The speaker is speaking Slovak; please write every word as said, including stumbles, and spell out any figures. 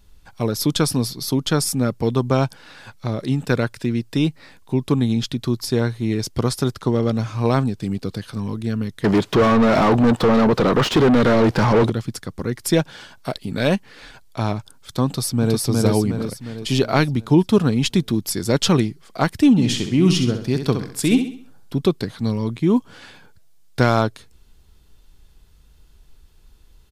Ale súčasná podoba interaktivity v kultúrnych inštitúciách je sprostredkovávaná hlavne týmito technológiami, ako je virtuálna a augmentovaná, alebo teda rozšírená realita, holografická projekcia a iné. A v tomto smere to zaujímavé. Čiže ak by kultúrne inštitúcie začali aktívnejšie využívať tieto veci, túto technológiu, tak